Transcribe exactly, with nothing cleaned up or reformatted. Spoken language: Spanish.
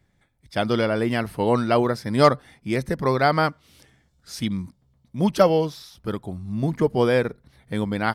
echándole la leña al fogón, Laura Senior. Y este programa sin mucha voz, pero con mucho poder, en homenaje